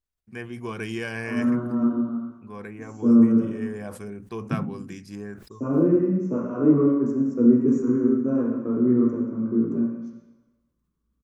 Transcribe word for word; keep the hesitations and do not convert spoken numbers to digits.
ने भी गौरैया है। गौरैया बोल दीजिए या फिर तोता बोल दीजिए तो। सारे ही सारे ही वर्ड हैं, सभी के सभी होता है, पर भी होता है, पंख भी होता है।